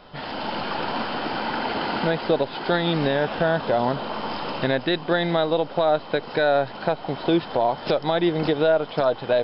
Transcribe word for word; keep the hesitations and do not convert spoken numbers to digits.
Nice little stream there, current going. And I did bring my little plastic uh, custom sluice box, so I might even give that a try today.